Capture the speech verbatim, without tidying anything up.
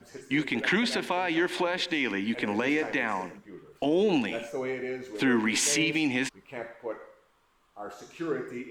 You can crucify your flesh daily. You can lay it down only through receiving his. We can't put our security